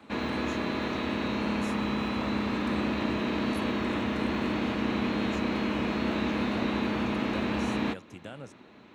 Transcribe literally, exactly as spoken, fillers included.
Jel ti danas